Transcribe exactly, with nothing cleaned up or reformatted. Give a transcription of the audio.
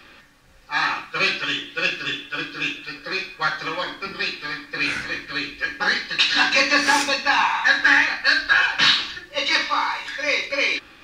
Ah, tri tri tri tri tri tri tri tri quattro volte tri tri tri tri tri tri tri. Ma che ti sta aspettando? E te, e te? E che fai? Tre, tre.